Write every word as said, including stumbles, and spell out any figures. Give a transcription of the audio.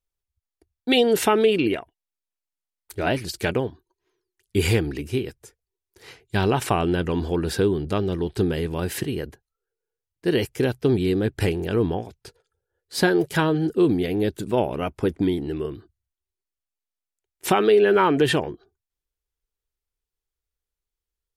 Min familj, ja. Jag älskar dem. I hemlighet. I alla fall när de håller sig undan och låter mig vara i fred. Det räcker att de ger mig pengar och mat. Sen kan umgänget vara på ett minimum. Familjen Andersson.